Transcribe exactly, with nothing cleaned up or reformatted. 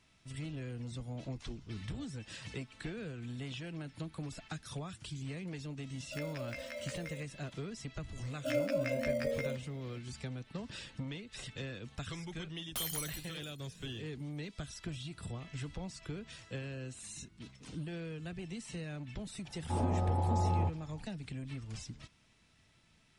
avril, nous aurons en tout douze, et que les jeunes maintenant commencent à croire qu'il y a une maison d'édition euh, qui s'intéresse à eux. C'est pas pour l'argent, moi je paie beaucoup d'argent euh, jusqu'à maintenant, mais euh, parce comme beaucoup que, de militants pour la culture et l'art dans ce pays. Mais parce que j'y crois, je pense que euh, le, la B D c'est un bon subterfuge pour concilier le marocain avec le livre aussi.